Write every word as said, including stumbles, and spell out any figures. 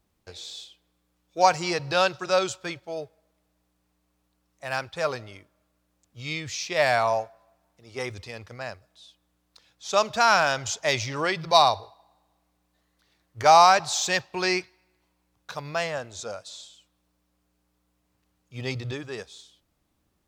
what He had done for those people. And I'm telling you, you shall, and He gave the Ten Commandments. Sometimes as you read the Bible, God simply commands us. You need to do this.